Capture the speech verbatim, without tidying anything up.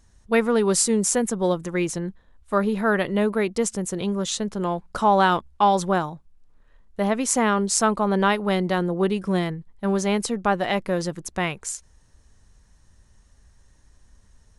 Waverley was soon sensible of the reason, for he heard at no great distance an English sentinel call out, "All's well." The heavy sound sunk on the night wind down the woody glen, and was answered by the echoes of its banks.